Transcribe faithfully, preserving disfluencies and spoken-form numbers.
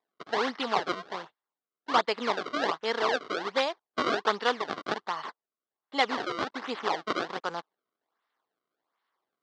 Lo último avance. La tecnología R F I D y el control de las puertas. La visión artificial que los reconoce.